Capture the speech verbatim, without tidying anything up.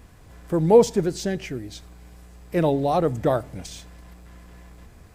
for most of its centuries in a lot of darkness.